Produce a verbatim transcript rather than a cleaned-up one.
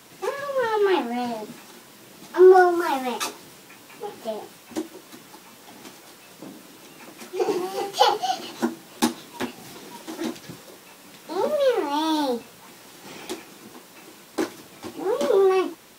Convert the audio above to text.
I want my red. I want my red. Right there.